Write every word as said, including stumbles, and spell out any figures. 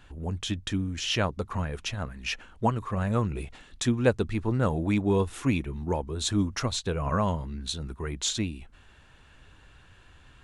wanted to shout the cry of challenge, one cry only, to let the people know we were freedom robbers who trusted our arms and the great sea.